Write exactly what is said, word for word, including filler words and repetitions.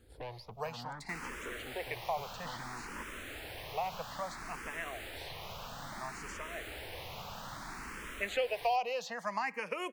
racial tensions between wicked politicians, lack of trust abounds in our society. And so the thought is here from Micah, who